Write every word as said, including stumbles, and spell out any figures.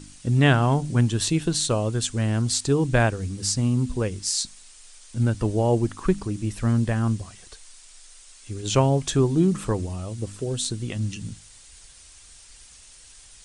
And now, when Josephus saw this ram still battering the same place, and that the wall would quickly be thrown down by it, he resolved to elude for a while the force of the engine.